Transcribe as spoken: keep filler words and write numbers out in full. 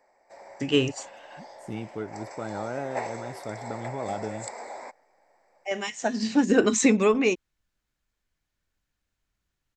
Português. Sim, por, o espanhol é, é mais fácil de dar uma enrolada, né? É mais fácil de fazer o nosso embromation.